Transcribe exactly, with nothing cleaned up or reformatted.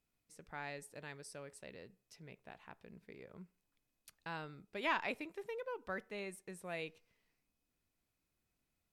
surprised, and I was so excited to make that happen for you. Um, but yeah, I think the thing about birthdays is like,